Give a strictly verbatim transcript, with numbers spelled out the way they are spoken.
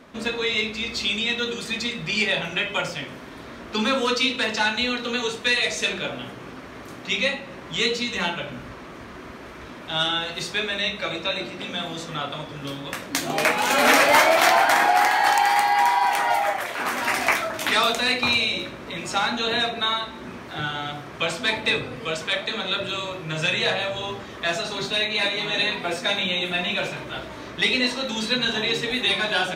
तुमसे कोई एक चीज छीनी है तो दूसरी चीज दी है हंड्रेड परसेंट, तुम्हें वो चीज पहचाननी है और तुम्हें उस पर एक्सेल करना है, ठीक है, ये चीज ध्यान रखना। आ, इस पे मैंने एक कविता लिखी थी, मैं वो सुनाता हूँ तुम लोगों को। क्या होता है कि इंसान जो है अपना पर्सपेक्टिव पर्सपेक्टिव मतलब जो नजरिया है वो ऐसा सोचता है कि यार ये मेरे बस का नहीं है, ये मैं नहीं कर सकता, लेकिन इसको दूसरे नजरिए से भी देखा जा सकता है।